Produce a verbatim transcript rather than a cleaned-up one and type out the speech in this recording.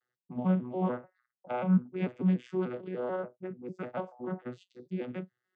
more and more. Um, we have to make sure that we are that with the health workers at the end of